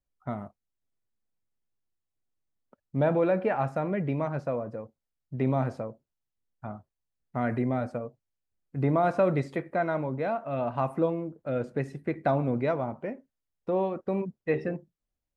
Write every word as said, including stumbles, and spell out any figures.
हाँ, मैं बोला कि आसाम में डिमा हसाओ आ जाओ। डिमा हसाओ। हाँ। हाँ, डिमा हसाओ। डिमा हसाओ डिस्ट्रिक्ट का नाम हो गया, अ, हाफलोंग स्पेसिफिक टाउन हो गया वहाँ पे। तो तुम स्टेशन